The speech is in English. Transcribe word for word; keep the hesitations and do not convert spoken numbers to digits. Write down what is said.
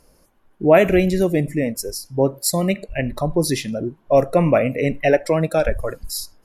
Wide ranges of influences, both sonic and compositional, are combined in electronica recordings.